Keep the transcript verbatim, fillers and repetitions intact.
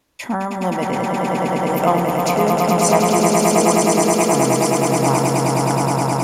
Term limited with only two consecutive